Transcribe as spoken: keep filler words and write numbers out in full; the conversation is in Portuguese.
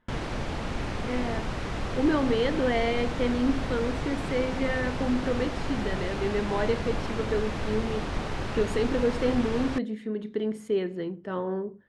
É, o meu medo é que a minha infância seja comprometida, né, a minha memória afetiva pelo filme, que eu sempre gostei muito de filme de princesa, então